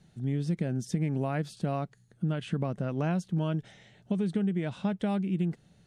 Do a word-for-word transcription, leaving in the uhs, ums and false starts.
Music and singing livestock. I'm not sure about that last one. Well, there's going to be a hot dog eating